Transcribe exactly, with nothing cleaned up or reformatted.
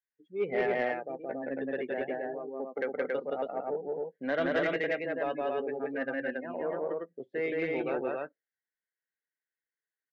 कुछ भी है आप अपने तरीके से आपको प्रेफर आपको नरम नरम तरीके से बात बात को नरम नरम और उससे ये होगा